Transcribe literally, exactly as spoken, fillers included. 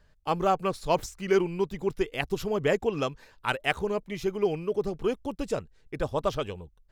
আমরা আপনার সফট স্কিলের উন্নতি করতে এত সময় ব্যয় করলাম, আর এখন আপনি সেগুলো অন্য কোথাও প্রয়োগ করতে চান? এটা হতাশাজনক।